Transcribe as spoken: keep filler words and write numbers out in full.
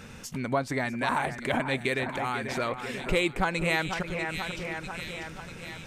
once again not gonna get it done. So Cade Cunningham